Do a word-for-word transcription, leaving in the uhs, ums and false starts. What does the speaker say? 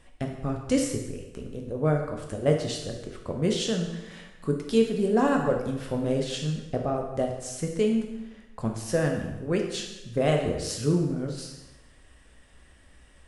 and participating in the work of the Legislative Commission could give reliable information about that sitting, concerning which various rumours